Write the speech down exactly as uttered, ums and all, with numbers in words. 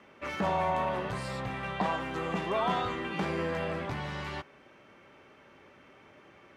Falls on the wrong year.